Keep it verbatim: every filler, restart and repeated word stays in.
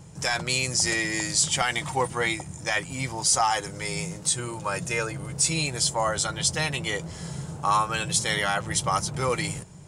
What that means is trying to incorporate that evil side of me into my daily routine as far as understanding it um, and understanding I have responsibility.